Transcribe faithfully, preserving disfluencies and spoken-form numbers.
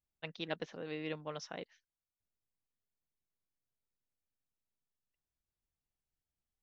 tranquila a pesar de vivir en Buenos Aires.